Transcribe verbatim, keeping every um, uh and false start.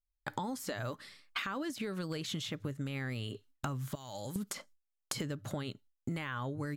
Also, how has your relationship with Mary evolved to the point now where